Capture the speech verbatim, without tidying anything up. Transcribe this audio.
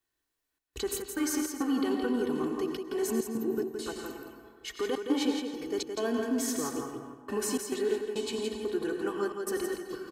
Představuj si nový den plný romantiky, nezní vůbec špatně. Škoda, že ti, kteří talentní slaví, musí si výrobně činit pod drobnohled za